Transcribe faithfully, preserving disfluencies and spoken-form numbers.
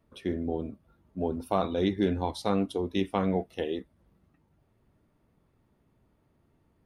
屯門門法里勸學生早啲返屋企